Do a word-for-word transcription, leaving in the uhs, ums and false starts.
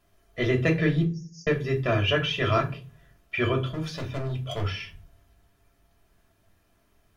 Elle est accueillie par le chef d'État Jacques Chirac, puis retrouve sa famille proche.